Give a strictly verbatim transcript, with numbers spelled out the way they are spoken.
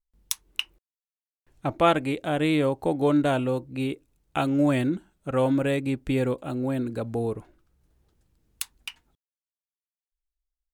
apar gi ariyo kogo ndalo gi ang'wen romre gi piero ang'wen gaboro.